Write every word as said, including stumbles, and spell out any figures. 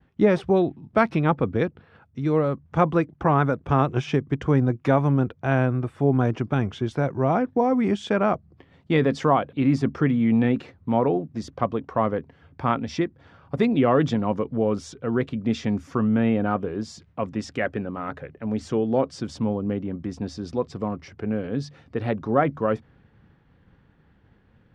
Yes, well, backing up a bit, you're a public-private partnership between the government and the four major banks. Is that right? Why were you set up? Yeah, that's right. It is a pretty unique model, this public-private partnership. I think the origin of it was a recognition from me and others of this gap in the market. And we saw lots of small and medium businesses, lots of entrepreneurs that had great growth